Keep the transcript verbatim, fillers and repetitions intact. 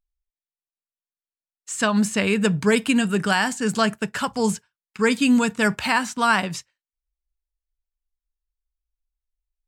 Some say the breaking of the glass is like the couples breaking with their past lives.